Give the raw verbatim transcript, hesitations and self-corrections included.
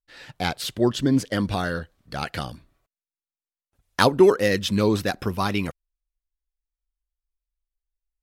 at sportsmans empire dot com. Outdoor Edge knows that providing a